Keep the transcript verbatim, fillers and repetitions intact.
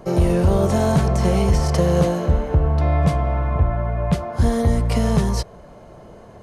You're all that tasted.